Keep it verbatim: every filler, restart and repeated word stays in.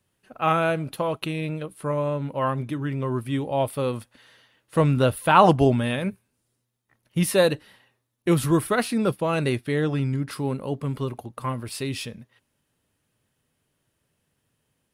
I'm talking from, or I'm reading a review off of, from the Fallible Man. He said, it was refreshing to find a fairly neutral and open political conversation.